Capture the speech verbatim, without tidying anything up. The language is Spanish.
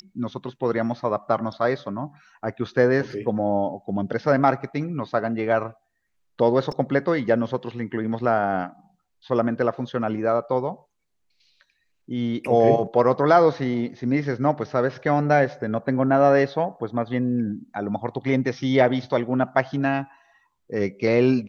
nosotros podríamos adaptarnos a eso, ¿no? A que ustedes, okay. como, como empresa de marketing, nos hagan llegar todo eso completo y ya nosotros le incluimos la, solamente la funcionalidad a todo. Y, okay. O por otro lado, si, si me dices, no, pues ¿sabes qué onda? Este, no tengo nada de eso, pues más bien a lo mejor tu cliente sí ha visto alguna página eh, que él